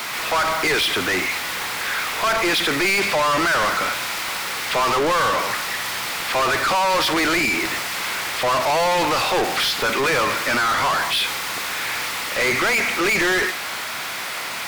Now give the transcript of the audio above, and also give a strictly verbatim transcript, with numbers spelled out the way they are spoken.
what is to be. What is to be for America, for the world, for the cause we lead, for all the hopes that live in our hearts. A great leader